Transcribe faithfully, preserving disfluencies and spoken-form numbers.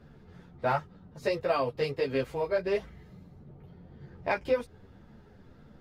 tá? A central tem T V Full H D. Aqui eu